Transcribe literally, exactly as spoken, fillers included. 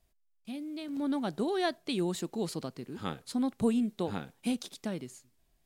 天然物がどうやって養殖を育てる、はい、そのポイント、はい、え聞きたいです。